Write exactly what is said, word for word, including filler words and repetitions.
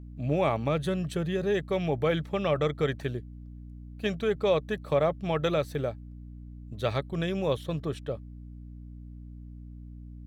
ମୁଁ ଆମାଜନ ଜରିଆରେ ଏକ ମୋବାଇଲ୍ ଫୋନ୍ ଅର୍ଡର କରିଥିଲି, କିନ୍ତୁ ଏକ ଅତି ଖରାପ ମଡେଲ୍ ଆସିଲା, ଯାହାକୁ ନେଇ ମୁଁ ଅସନ୍ତୁଷ୍ଟ।